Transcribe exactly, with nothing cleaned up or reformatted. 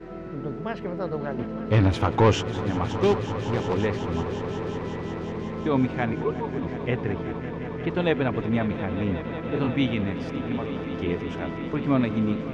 Το δοκιμάσει και μετά το βγάλει. Ένας φακός με μαστό για πολλές ώρες. Και ο μηχανικός έτρεχε και τον έπαιρνε από τη μια μηχανή και τον πήγαινε στη χρηματοδοτική αίθουσα προκειμένου να γίνει